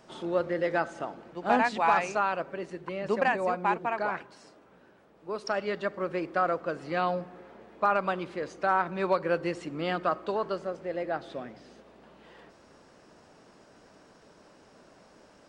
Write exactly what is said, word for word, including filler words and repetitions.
Sua delegação. Do Paraguai, Antes de passar a presidência do Brasil ao meu amigo para o Cartes, gostaria de aproveitar a ocasião para manifestar meu agradecimento a todas as delegações.